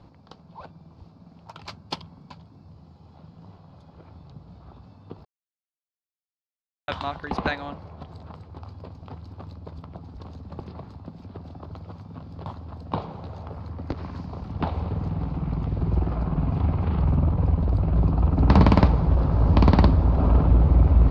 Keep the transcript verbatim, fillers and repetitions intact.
Marker, he's bang on.